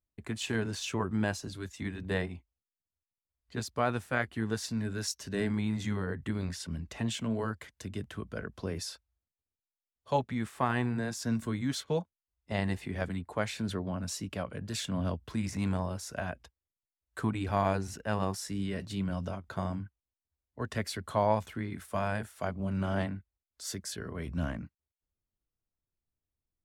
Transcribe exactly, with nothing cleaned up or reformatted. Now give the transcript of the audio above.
I could share this short message with you today. Just by the fact you're listening to this today means you are doing some intentional work to get to a better place. Hope you find this info useful. And if you have any questions or want to seek out additional help, please email us at cody haas l l c at gmail dot com or text or call three eight five, five one nine, six zero eight nine.